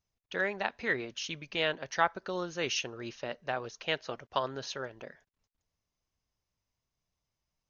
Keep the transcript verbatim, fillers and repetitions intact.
During that period she began a tropicalization refit that was cancelled upon the surrender.